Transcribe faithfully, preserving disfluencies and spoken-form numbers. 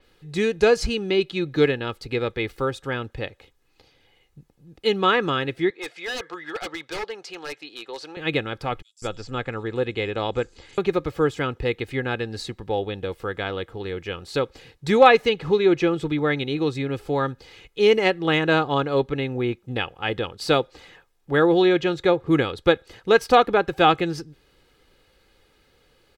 Do does he make you good enough to give up a first round pick? In my mind, if you're if you're a, a rebuilding team like the Eagles, and again, I've talked about this, I'm not going to relitigate it all, but don't give up a first-round pick if you're not in the Super Bowl window for a guy like Julio Jones. So do I think Julio Jones will be wearing an Eagles uniform in Atlanta on opening week? No, I don't. So where will Julio Jones go? Who knows? But let's talk about the Falcons.